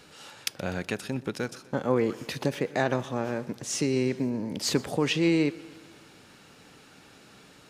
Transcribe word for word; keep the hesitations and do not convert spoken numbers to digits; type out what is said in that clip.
Euh, Catherine, peut-être ? Oui, tout à fait. Alors, euh, c'est, ce projet